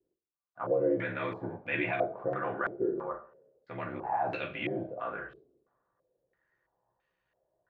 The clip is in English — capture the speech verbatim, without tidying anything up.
I wonder even those who maybe have a criminal record or someone who has abused others.